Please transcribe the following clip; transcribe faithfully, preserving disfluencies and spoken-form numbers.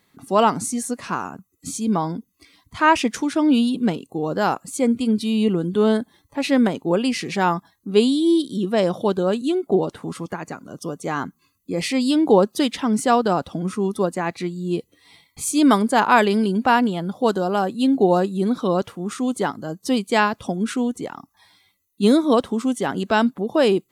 弗朗西斯卡·西蒙，他是出生于美国的，现定居于伦敦。他是美国历史上唯一一位获得英国图书大奖的作家，也是英国最畅销的童书作家之一。西蒙在二零零八年获得了英国银河图书奖的最佳童书奖。银河图书奖一般不会